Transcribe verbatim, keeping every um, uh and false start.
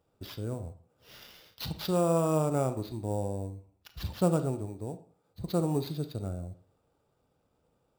있어요. 석사나 무슨 뭐 석사과정 정도? 석사 논문 쓰셨잖아요.